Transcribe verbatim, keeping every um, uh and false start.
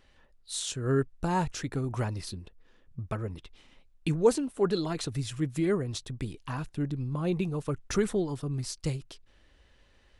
Sir Patrick O'Grandison, Baronet, it wasn't for the likes of his reverence to be after the minding of a trifle of a mistake.